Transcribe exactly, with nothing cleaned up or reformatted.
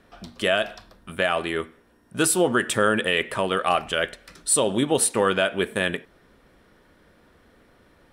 get value. This will return a color object. So we will store that within